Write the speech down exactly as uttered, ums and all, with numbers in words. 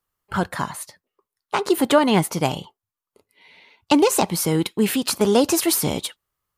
podcast. Thank you for joining us today. In this episode, we feature the latest research